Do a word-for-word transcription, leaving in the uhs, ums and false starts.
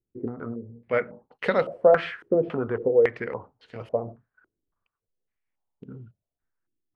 um, but kind of fresh, fresh in a different way too. It's kind of fun. Yeah.